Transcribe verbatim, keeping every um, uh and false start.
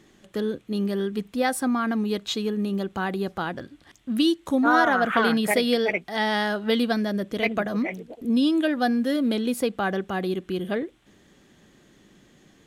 நீங்கள் வித்தியாசமான முயற்சியில் நீங்கள் பாடிய பாடல் வி குமார் அவர்களின் இசையில் வெளிவந்த அந்த திரைப்படம். நீங்கள் வந்து மெல்லிசை பாடல் பாடியிருப்பீர்கள்.